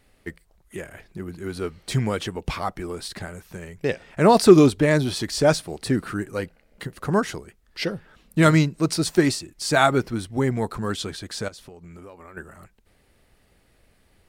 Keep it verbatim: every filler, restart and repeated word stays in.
Yeah, it was it was a too much of a populist kind of thing. Yeah, and also those bands were successful too, cre- like c- commercially. Sure. You know, I mean, let's let's face it. Sabbath was way more commercially successful than the Velvet Underground.